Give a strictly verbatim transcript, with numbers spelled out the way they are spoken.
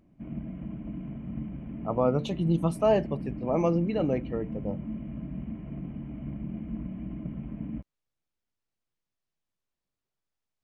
Aber da check ich nicht, was da jetzt passiert. Auf einmal sind wieder neue Charakter da.